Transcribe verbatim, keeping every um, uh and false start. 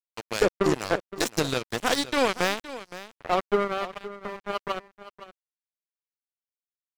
but you know, just a little bit. How you doing, man? I'm doing, I'm doing, I'm doing.